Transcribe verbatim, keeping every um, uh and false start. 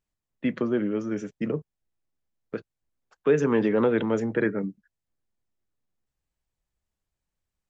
tipos de videos de ese estilo, pues, pues se me llegan a ser más interesantes.